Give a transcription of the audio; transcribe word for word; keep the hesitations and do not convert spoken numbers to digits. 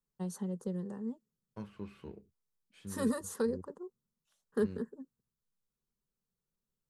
されてるんだね。あ、そうそう。死んでる。そういうこと。うん。